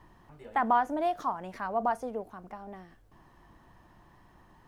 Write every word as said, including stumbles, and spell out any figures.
แต่บอสไม่ได้ขอนี่ค่ะว่าบอสจะดูความก้าวหน้า